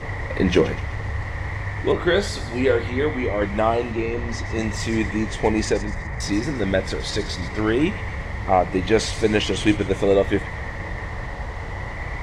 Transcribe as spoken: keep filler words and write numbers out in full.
Enjoy. Well, Chris, we are here. We are nine games into the twenty seventeen season. The Mets are six and three. Uh, they just finished a sweep of the Philadelphia